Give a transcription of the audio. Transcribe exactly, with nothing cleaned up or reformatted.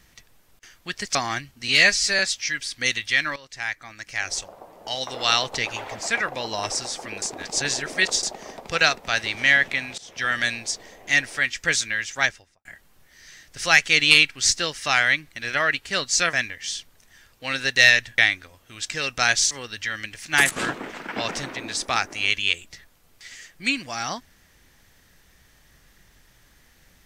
With the dawn, the S S troops made a general attack on the castle, all the while taking considerable losses from the scissor fists put up by the Americans, Germans, and French prisoners' rifle fire. The Flak eighty-eight was still firing and had already killed several defenders. One of the dead, Django, who was killed by several of the German sniper while attempting to spot the eighty-eight. Meanwhile,